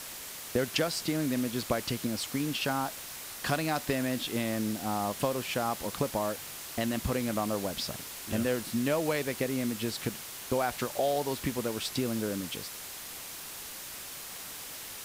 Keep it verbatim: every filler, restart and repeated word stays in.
They're just stealing the images by taking a screenshot, cutting out the image in uh, Photoshop or clip art, and then putting it on their website. Yeah. And there's no way that Getty Images could go after all those people that were stealing their images.